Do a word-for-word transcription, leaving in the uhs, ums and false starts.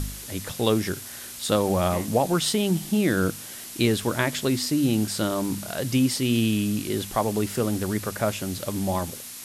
a closure. So uh, what we're seeing here is we're actually seeing some uh, D C is probably feeling the repercussions of Marvel.